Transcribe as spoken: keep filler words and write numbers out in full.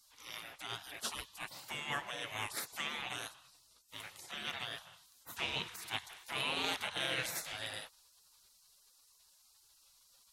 And uh, it's a four-wheeler stroller that clearly states that God is there.